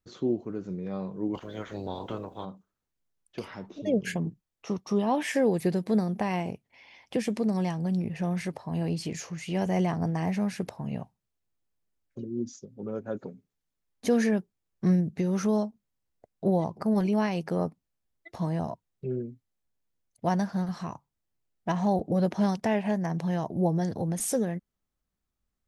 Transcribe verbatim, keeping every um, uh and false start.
醋或者怎么样，如果中间有什么矛盾的话，就还挺……那有什么？主主要是我觉得不能带，就是不能两个女生是朋友一起出去，要带两个男生是朋友。什么意思？我没有太懂。就是嗯，比如说我跟我另外一个朋友嗯玩的很好，然后我的朋友带着她的男朋友，我们我们四个人